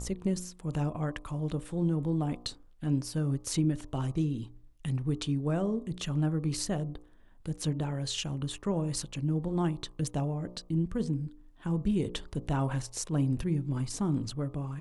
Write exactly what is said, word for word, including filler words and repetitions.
Sickness, for thou art called a full noble knight, and so it seemeth by thee. And wit ye well, it shall never be said that Sir Darras shall destroy such a noble knight as thou art in prison, howbeit that thou hast slain three of my sons, whereby